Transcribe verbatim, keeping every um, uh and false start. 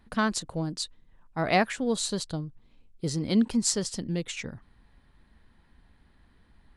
consequence, our actual system is an inconsistent mixture.